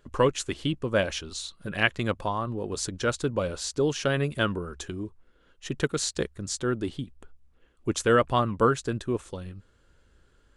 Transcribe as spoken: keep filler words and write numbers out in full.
approached the heap of ashes, and acting upon what was suggested by a still-shining ember or two, she took a stick and stirred the heap, which thereupon burst into a flame.